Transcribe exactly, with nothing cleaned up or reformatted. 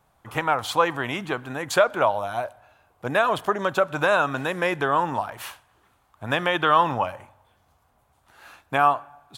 They came out of slavery in Egypt, and they accepted all that. But now it's pretty much up to them, and they made their own life. And they made their own way. Now,